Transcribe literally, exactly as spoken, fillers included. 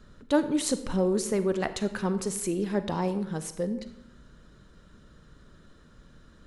Don't you suppose they would let her come to see her dying husband?